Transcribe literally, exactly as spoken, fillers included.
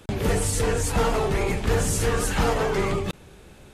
This is Halloween, this is Halloween.